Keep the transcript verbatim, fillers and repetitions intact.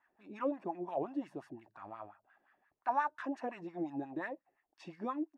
이런 경우가 언제 있었습니까? 와와. 딱 한 차례 지금 있는데 지금